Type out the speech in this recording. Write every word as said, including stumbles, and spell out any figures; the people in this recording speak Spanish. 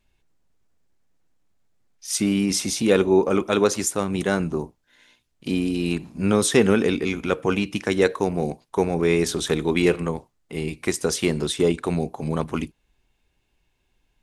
Sí, sí, sí, algo, algo, algo así estaba mirando. Y no sé, ¿no? El- el- el- la política ya como, cómo ve eso, o sea, el gobierno, eh, ¿qué está haciendo? Si hay como, como una política.